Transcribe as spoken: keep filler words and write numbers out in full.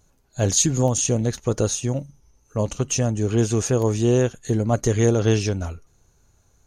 Elle subventionne l'exploitation, l'entretien du réseau ferroviaire et le matériel régional.